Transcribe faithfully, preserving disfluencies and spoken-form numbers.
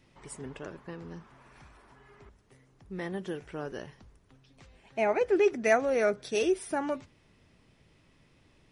Pismen čovjek, ajme. Menadžer prodaje. E, ovaj lik deluje okej, samo